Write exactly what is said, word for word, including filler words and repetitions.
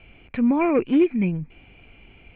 Tomorrow evening.